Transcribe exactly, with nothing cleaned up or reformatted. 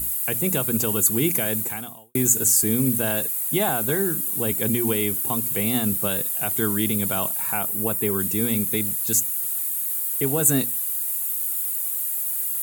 I think up until this week, I'd kind of always assumed that, yeah, they're like a new wave punk band, but after reading about how what they were doing, they just, it wasn't,